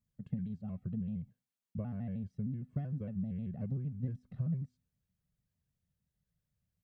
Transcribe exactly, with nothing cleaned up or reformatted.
opportunities offered to me by some new friends I've made. I believe this coming